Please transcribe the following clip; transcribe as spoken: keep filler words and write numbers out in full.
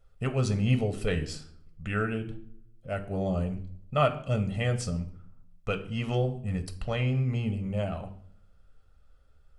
It was an evil face, bearded, aquiline, not unhandsome, but evil in its plain meaning now.